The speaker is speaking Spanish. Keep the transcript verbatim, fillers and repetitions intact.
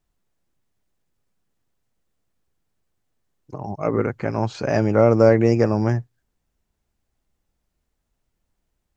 No, ah, pero es que no sé, a mí la verdad, Green, que no me,